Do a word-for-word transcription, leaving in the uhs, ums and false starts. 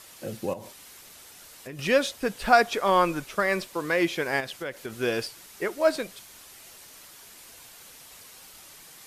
as well. And just to touch on the transformation aspect of this, it wasn't